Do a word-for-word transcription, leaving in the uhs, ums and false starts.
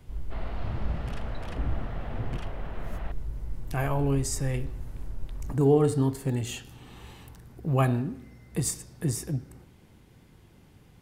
I always say the war is not finished when it's, it's